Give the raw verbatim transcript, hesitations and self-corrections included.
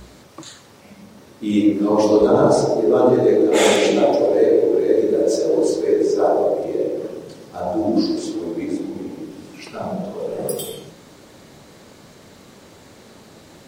I kao što danas Evanđelje kaže šta čoveku vredi da ceo svet zadobije, a dušu svoju izgubi, šta mu to vredi?